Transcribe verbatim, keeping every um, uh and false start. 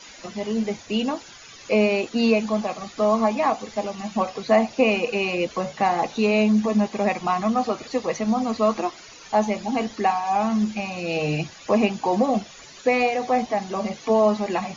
conocer el destino eh, y encontrarnos todos allá, porque a lo mejor tú sabes que eh, pues cada quien, pues nuestros hermanos, nosotros, si fuésemos nosotros, hacemos el plan eh, pues en común, pero pues están los esposos, las